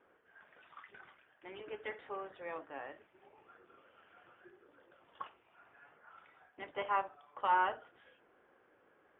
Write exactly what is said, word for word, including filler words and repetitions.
Then you get their toes real good. And if they have claws,